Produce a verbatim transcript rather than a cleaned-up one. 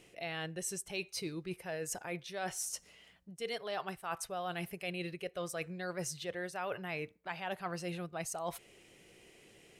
And this is take two because I just didn't lay out my thoughts well. And I think I needed to get those like nervous jitters out. And I, I had a conversation with myself.